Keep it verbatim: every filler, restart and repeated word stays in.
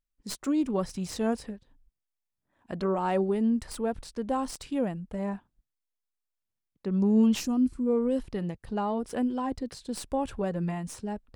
The street was deserted. A dry wind swept the dust here and there. The moon shone through a rift in the clouds and lighted the spot where the man slept.